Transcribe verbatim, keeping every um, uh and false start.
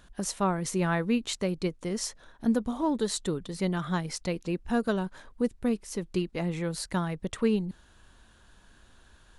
As far as the eye reached they did this, and the beholder stood as in a high stately pergola, with breaks of deep azure sky between.